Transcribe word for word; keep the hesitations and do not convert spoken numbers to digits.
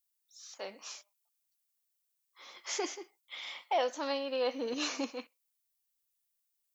Sei. É, eu também iria rir.